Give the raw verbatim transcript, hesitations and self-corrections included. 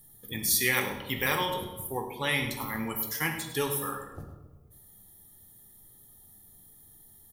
In Seattle, he battled for playing time with Trent Dilfer.